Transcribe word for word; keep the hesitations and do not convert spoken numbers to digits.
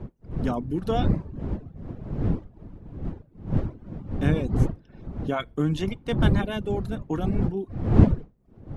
Ya burada evet. Ya öncelikle ben herhalde orada oranın bu